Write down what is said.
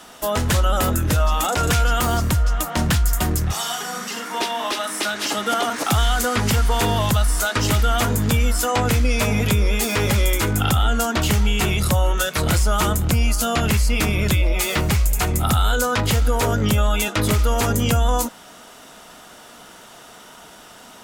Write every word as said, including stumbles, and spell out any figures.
کنم یار دارم الان که وابستت شدم الان که وابستت شدم میذاری میری الان که میخوامت ازم میذاری سیری الان که دنیای تو دنیا